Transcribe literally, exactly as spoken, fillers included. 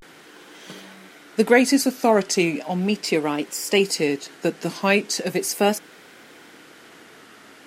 The greatest authority on meteorites stated that the height of its first